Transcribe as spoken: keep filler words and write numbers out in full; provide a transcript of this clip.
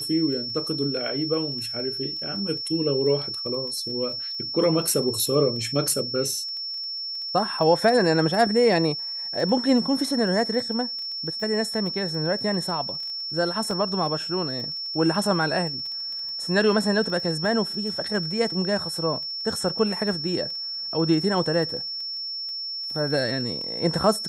فيه وينتقدوا اللعيبة ومش عارف ايه. يا عم بطولة وراحت خلاص، هو الكرة مكسب وخسارة مش مكسب بس. صح، هو فعلا انا مش عارف ليه يعني. ممكن يكون في سيناريوهات رخمه بتخلي الناس تعمل كده، سيناريوهات يعني صعبه، زي اللي حصل برضو مع برشلونه يعني، واللي حصل مع الاهلي. سيناريو مثلا لو تبقى كسبان وفي في اخر دقيقه تقوم جاي خسران، تخسر كل حاجه في دقيقه او دقيقتين او ثلاثه. فده يعني انت خلاص